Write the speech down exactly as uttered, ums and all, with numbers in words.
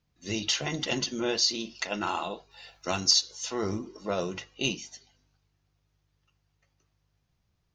The Trent and Mersey Canal runs through Road Heath.